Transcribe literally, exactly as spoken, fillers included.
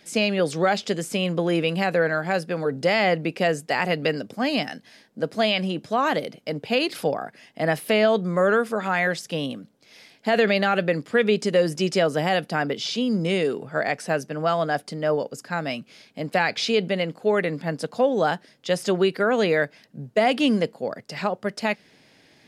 Samuels rushed to the scene believing Heather and her husband were dead because that had been the plan, the plan he plotted and paid for in a failed murder-for-hire scheme. Heather may not have been privy to those details ahead of time, but she knew her ex-husband well enough to know what was coming. In fact, she had been in court in Pensacola just a week earlier, begging the court to help protect